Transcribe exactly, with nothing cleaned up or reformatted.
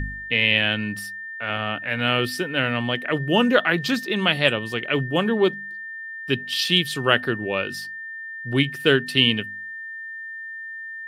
and uh, and I was sitting there and I'm like, I wonder. I just in my head I was like, I wonder what the Chiefs' record was, week thirteen of